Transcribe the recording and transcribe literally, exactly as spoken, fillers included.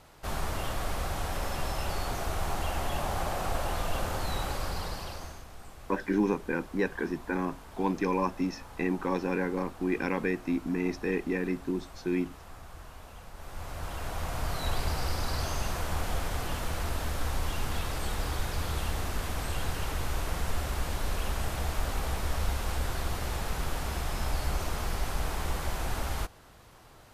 Laskesuusatajad jätkasid täna Kontiolahtis M K-sarjaga, kui ära peeti meeste jälitussõit.